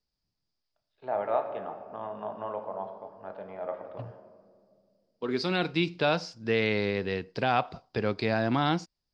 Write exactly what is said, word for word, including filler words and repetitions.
La verdad que no, no, no, no lo conozco, no he tenido la fortuna. Porque son artistas de, de trap, pero que además